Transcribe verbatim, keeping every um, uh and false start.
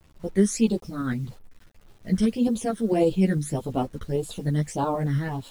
But this he declined, and taking himself away, hid himself about the place for the next hour and a half.